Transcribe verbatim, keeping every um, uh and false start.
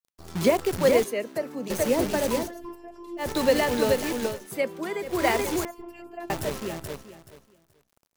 ya que puede ser perjudicial para ti. La tuberculosis se puede curar si se trata a tiempo.